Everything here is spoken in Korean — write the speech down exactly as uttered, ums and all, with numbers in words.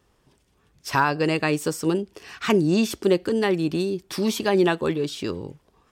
작은 애가 있었으면 한 이십 분에 끝날 일이 두 시간이나 걸렸슈.